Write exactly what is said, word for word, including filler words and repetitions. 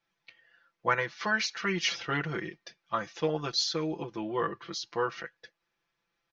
When I first reached through to it, I thought the soul of the work was perfect.